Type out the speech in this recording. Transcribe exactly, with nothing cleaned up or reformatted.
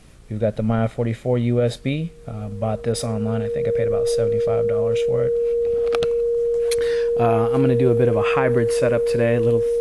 We've got the Maya forty-four U S B. Uh, bought this online. I think I paid about seventy-five dollars for it. Uh, I'm going to do a bit of a hybrid setup today, a little